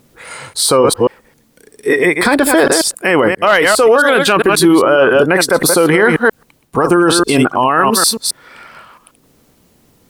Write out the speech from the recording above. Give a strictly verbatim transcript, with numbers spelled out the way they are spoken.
So it, it kind of fits. Anyway, all right, so we're going to jump into uh, the next episode here, Brothers in Arms.